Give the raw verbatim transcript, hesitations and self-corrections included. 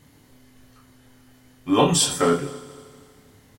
Lunsford